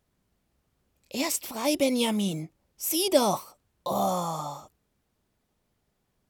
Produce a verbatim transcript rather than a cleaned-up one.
Er ist frei, Benjamin. Sieh doch. Oh.